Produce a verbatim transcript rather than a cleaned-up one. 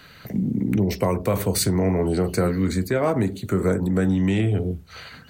dont je parle pas forcément dans les interviews, et cetera, mais qui peuvent m'animer